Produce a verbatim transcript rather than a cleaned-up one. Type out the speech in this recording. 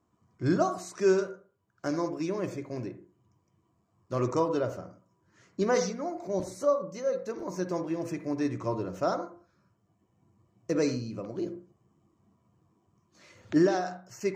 Lorsque un embryon est fécondé dans le corps de la femme, imaginons qu'on sort directement cet embryon fécondé du corps de la femme, eh ben il va mourir. La fécondation